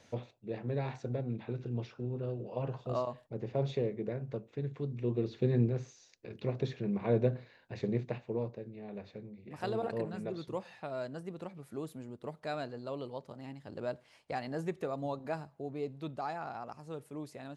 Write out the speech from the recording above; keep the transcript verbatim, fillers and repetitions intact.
تحفة. بيعملها احسن بقى من المحلات المشهورة وارخص. اه. ما تفهمش يا جدعان، طب فين الفود بلوجرز؟ فين الناس تروح تشهر المحل ده عشان يفتح فروع تانية، علشان ما خلي يحاول بالك، يطور الناس من دي نفسه؟ بتروح الناس دي بتروح بفلوس، مش بتروح كامل لله وللوطن يعني. خلي بالك يعني الناس دي بتبقى موجهه وبيدوا الدعايه على حسب الفلوس يعني.